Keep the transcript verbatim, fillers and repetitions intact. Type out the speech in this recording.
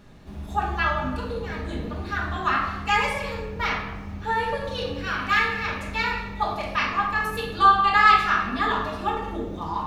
คนเรามันก็มีงานอื่นต้องทำปะวะการได้จะทำแบบเฮ้ยคุณขิงค่ะได้ค่ะจะแก้หกเจ็ดแปดรอบเก้าสิบรอบก็ได้ค่ะเนี่ยหรอแกคิดว่ามันถูกหรอ